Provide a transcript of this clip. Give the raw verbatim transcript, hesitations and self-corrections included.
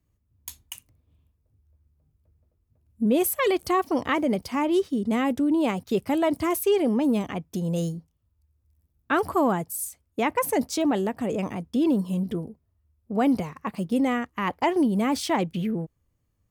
Me yasa littafin adana tarihi na duniya ke kallon tasirin manyan addinai? Angkor Wat ya kasance mallakar 'yan addinin Hindu, wanda aka gina a ƙarni na sha biyu.